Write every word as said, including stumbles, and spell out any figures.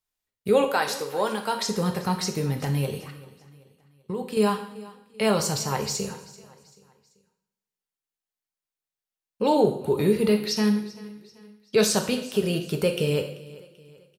Julkaistu vuonna kaksituhattakaksikymmentäneljä. Lukija Elsa Saisio. Luukku yhdeksän, jossa pikkiriikki tekee